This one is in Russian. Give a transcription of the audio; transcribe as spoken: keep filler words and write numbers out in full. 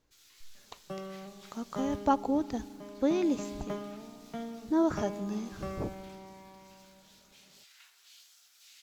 Какая погода вылезти на выходных?